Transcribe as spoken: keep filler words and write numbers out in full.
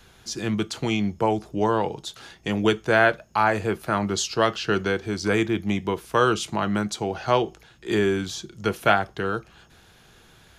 in between both worlds. And with that, I have found a structure that has aided me. But first, my mental health is the factor.